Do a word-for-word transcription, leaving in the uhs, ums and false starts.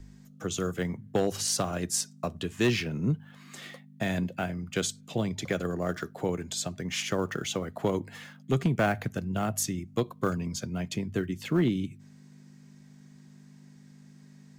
preserving both sides of division. And I'm just pulling together a larger quote into something shorter. So I quote, looking back at the Nazi book burnings in nineteen thirty-three,